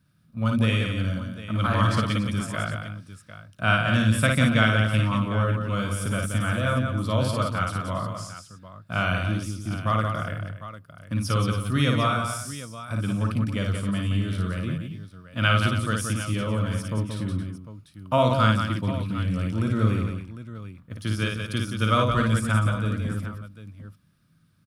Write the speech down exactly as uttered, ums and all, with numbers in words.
one day I'm gonna I'm gonna launch something with this guy. Uh, and then the second guy that came on board was Sebastian Adel, who's also at Passwordbox. Uh, he's, he's a product guy. And so the three of us had been working together for many years already. And I was looking for a C T O, and I spoke to all kinds of people in the community, like literally, if there's a, if there's a developer in this town that didn't hear from